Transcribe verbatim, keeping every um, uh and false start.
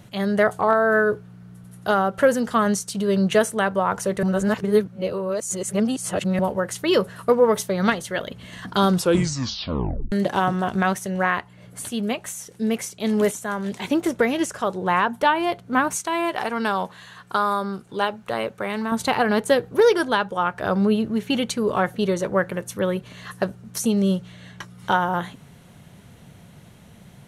And there are uh, pros and cons to doing just lab blocks or doing those. It's going to be searching what works for you or what works for your mice, really. Um, and um, mouse and rat seed mix mixed in with some, I think this brand is called Lab Diet Mouse Diet. I don't know. Um, Lab Diet brand mouse diet. I don't know. It's a really good lab block. Um, we, we feed it to our feeders at work, and it's really, I've seen the, uh,